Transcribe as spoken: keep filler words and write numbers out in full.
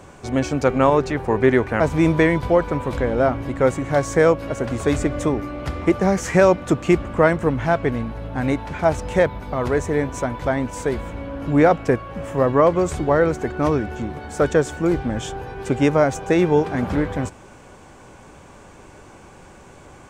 Mission technology for video camera has been very important for Kerala because it has helped as a decisive tool. It has helped to keep crime from happening, and it has kept our residents and clients safe. We opted for a robust wireless technology such as Fluid Mesh to give a stable and clear transmission.